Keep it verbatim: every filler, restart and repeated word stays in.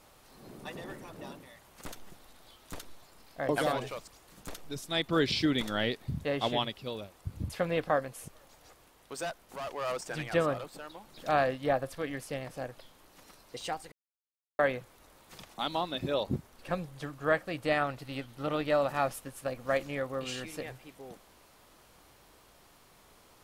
I never come down here. All right, oh god. So the sniper is shooting, right? Yeah, he's I want to kill that. It's from the apartments. Was that right where I was standing outside Dylan. of, Thermal? Uh, yeah, that's what you were standing outside of. The shots are... Where are you? I'm on the hill. Come d directly down to the little yellow house that's like right near where He's we were sitting. At people.